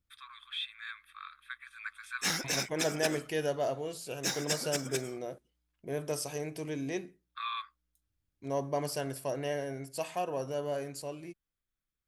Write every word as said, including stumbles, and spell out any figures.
يفطر ويخش ينام، ففكرة انك تسافر احنا كنا دي. بنعمل كده بقى. بص احنا كنا مثلا بن... بنفضل صاحيين طول الليل، اه. نقعد بقى مثلا نتف... ن- نتسحر، وبعدها بقى إيه نصلي،